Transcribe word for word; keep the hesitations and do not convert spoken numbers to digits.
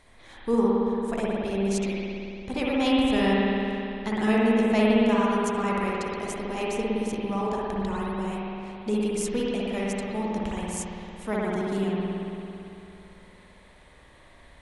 will forever be a mystery, but it remained firm, and only the fading garlands vibrated as the waves of music rolled up and died away, leaving sweet echoes to haunt the place for another year.